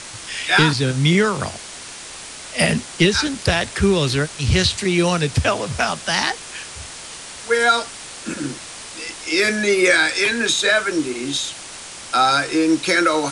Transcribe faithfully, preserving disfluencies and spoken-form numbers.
yeah. is a mural. And isn't that cool? Is there any history you want to tell about that? Well, in the uh, in the seventies, uh, in Kent, Ohio,